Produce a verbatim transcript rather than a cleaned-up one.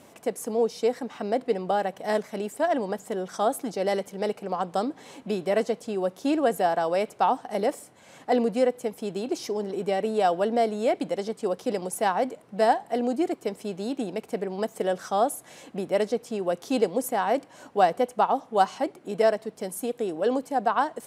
كتب سمو الشيخ محمد بن مبارك آل خليفة الممثل الخاص لجلالة الملك المعظم بدرجة وكيل وزارة، ويتبعه ألف المدير التنفيذي للشؤون الإدارية والمالية بدرجة وكيل مساعد، باء المدير التنفيذي لمكتب الممثل الخاص بدرجة وكيل مساعد، وتتبعه واحد إدارة التنسيق والمتابعة